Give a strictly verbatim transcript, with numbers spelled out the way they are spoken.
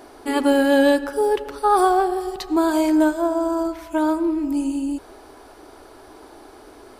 never could part my love from me.